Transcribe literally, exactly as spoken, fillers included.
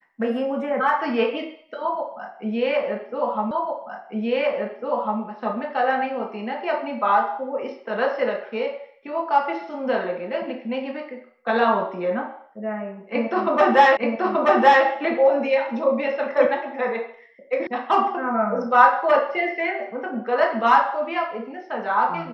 भाई ये मुझे हाँ तो यही तो, ये तो हम तो ये तो हम सब में कला नहीं होती ना कि अपनी बात को वो इस तरह से रखे कि वो काफी सुंदर लगे। ले लिखने की भी क- कला होती है ना। राइट। एक तो हम्म। बस एक तो बस डायरेक्टली बोल दिया जो भी असर करना है करे। एक आप उस हाँ। बात को अच्छे से, मतलब गलत बात को भी आप इतने सजा के